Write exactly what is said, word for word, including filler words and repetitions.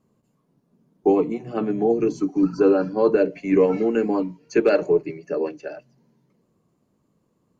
با این همه مهر سکوت زدنها در پیرامونمان چه برخوردی میتوان کرد؟